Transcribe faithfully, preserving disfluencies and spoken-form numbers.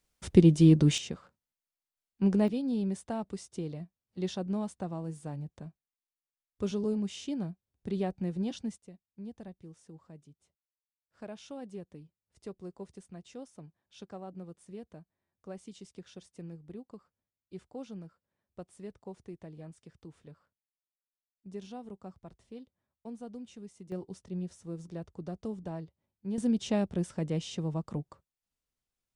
впереди идущих. Мгновение и места опустели, лишь одно оставалось занято. Пожилой мужчина, приятной внешности, не торопился уходить. Хорошо одетый, в теплой кофте с начесом, шоколадного цвета, классических шерстяных брюках и в кожаных, под цвет кофты итальянских туфлях. Держа в руках портфель, он задумчиво сидел, устремив свой взгляд куда-то вдаль, не замечая происходящего вокруг.